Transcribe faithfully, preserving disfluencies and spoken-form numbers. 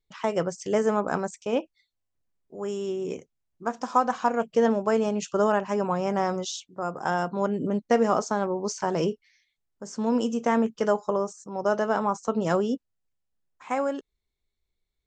حاجة بس لازم ابقى ماسكاه، وبفتح اقعد احرك كده الموبايل، يعني مش بدور على حاجة معينة، مش ببقى من- منتبهة اصلا انا ببص على ايه. بس المهم ايدي تعمل كده وخلاص. الموضوع ده بقى معصبني قوي. بحاول